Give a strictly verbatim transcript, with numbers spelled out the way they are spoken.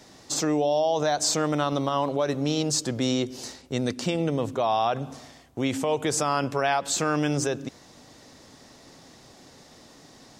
through all that Sermon on the Mount, what it means to be in the kingdom of God. We focus on perhaps sermons that